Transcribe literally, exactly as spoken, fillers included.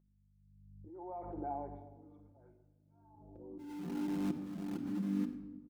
You're welcome, Alex.